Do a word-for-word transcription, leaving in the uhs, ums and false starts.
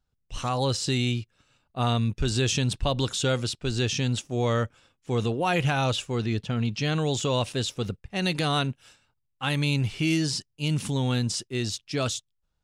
policy um, positions, public service positions for for the White House, for the Attorney General's office, for the Pentagon. I mean, his influence is just